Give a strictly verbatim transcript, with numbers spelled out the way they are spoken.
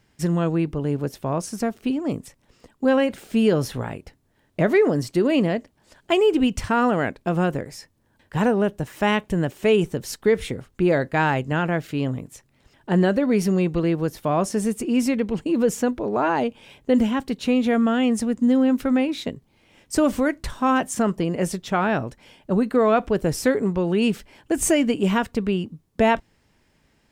The reason why we believe what's false is our feelings. Well, it feels right. Everyone's doing it. I need to be tolerant of others. Got to let the fact and the faith of Scripture be our guide, not our feelings. Another reason we believe what's false is it's easier to believe a simple lie than to have to change our minds with new information. So if we're taught something as a child and we grow up with a certain belief, let's say that you have to be baptized